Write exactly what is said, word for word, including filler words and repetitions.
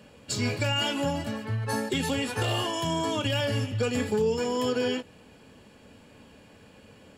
Chicago hizo historia en California.